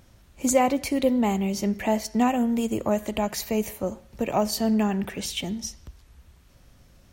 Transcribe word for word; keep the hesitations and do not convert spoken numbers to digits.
His attitude and manners impressed not only the Orthodox faithful, but also non-Christians.